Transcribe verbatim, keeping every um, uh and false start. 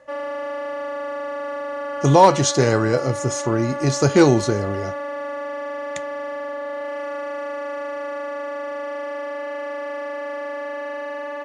The largest area of the three is the hills area.